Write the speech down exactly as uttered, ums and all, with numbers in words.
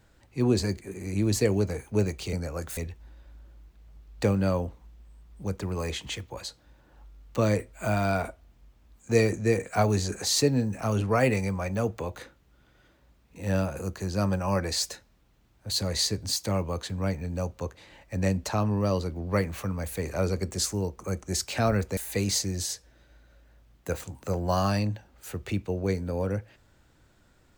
It was a he was there with a with a king that like don't know what the relationship was, but uh, the the I was sitting I was writing in my notebook, you know, because I'm an artist, so I sit in Starbucks and write in a notebook, and then Tom Morello was like right in front of my face. I was like at this little like this counter that faces the the line for people waiting to order.